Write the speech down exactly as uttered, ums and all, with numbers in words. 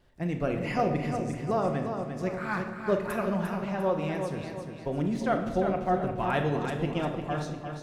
anybody to hell because it's love, and it's like, ah, look, I don't know how to have all the answers. But when you start pulling apart the Bible and just picking out the parts